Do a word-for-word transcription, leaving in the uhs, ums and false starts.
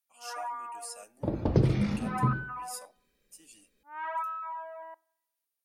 Charles de Sagne, quatre huit cents Thiviers